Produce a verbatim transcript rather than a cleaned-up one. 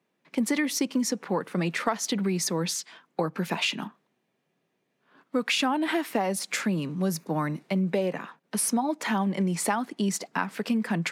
consider seeking support from a trusted resource or professional. Rukhsana Hafez Treem was born in Beira, a small town in the southeast African country